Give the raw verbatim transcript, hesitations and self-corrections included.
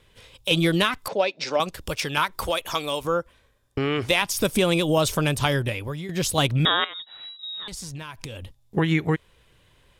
and you're not quite drunk, but you're not quite hungover, mm. that's the feeling it was for an entire day, where you're just like, this is not good. Were you... Were